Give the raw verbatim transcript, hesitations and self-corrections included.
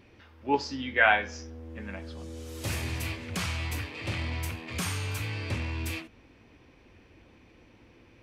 We'll see you guys in the next one.